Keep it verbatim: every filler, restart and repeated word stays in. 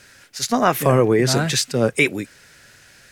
So it's not that far yeah, away, is nah. it? Just uh, eight weeks.